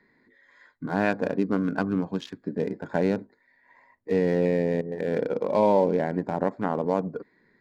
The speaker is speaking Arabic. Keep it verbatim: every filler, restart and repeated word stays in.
معايا تقريبًا من قبل ما أخُش ابتدائي تخيّل؟ آآ آه، يعني اتعرّفنا على بعض